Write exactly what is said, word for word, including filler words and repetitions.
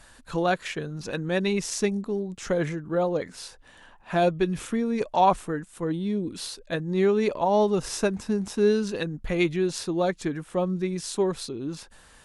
collections, and many single treasured relics have been freely offered for use, and nearly all the sentences and pages selected from these sources